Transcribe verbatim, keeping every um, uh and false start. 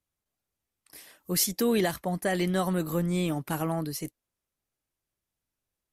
Aussitôt il arpenta l'énorme grenier en parlant de ses